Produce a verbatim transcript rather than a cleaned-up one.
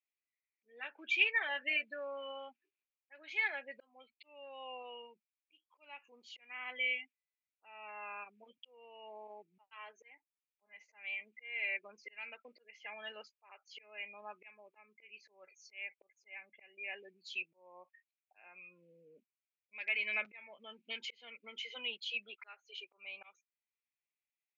La cucina la vedo la cucina la vedo molto piccola, funzionale, uhm, molto base, onestamente, considerando appunto che siamo nello spazio e non abbiamo tante risorse, forse anche a livello di cibo, uhm, magari non abbiamo non non ci son non ci sono i cibi classici come i nos